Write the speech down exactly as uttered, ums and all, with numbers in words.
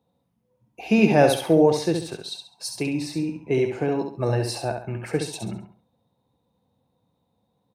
He has four sisters: Stacy, April, Melissa, and Kristen.